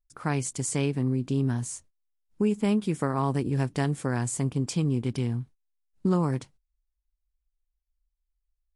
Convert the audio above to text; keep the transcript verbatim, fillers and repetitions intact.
Christ to save and redeem us. We thank you for all that you have done for us and continue to do. Lord,